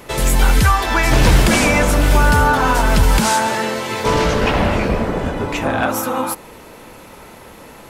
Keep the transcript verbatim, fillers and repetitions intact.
Castles